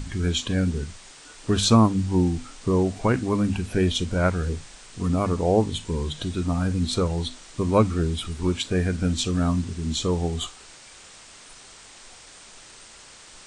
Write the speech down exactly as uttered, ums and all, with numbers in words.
to his standard were some who, though quite willing to face a battery, were not at all disposed to deny themselves the luxuries with which they had been surrounded in Soho's.